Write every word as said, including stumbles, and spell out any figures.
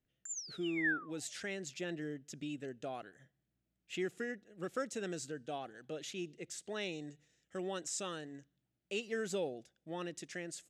who was transgendered to be their daughter. She referred, referred to them as their daughter, but she explained her once son, eight years old, wanted to trans,